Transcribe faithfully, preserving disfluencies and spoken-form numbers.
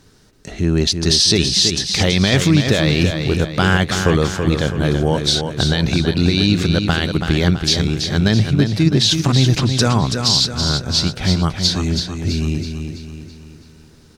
who is deceased, came every day with a bag full of we don't know what, and then he would leave and the bag would be empty, and then he would do this funny little dance uh, as he came up to the